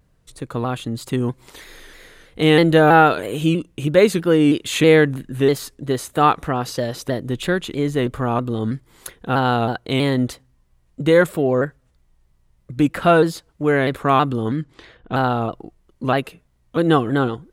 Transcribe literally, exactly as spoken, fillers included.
to Colossians two. And uh, he he basically shared this this thought process that the church is a problem, uh, and therefore, because we're a problem, uh, like no no no